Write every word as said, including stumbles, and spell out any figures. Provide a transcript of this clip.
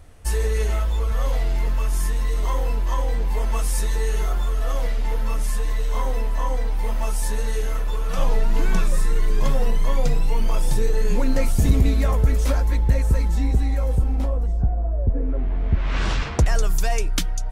When they see me off in traffic, they say Jeezy on some mother. Elevate.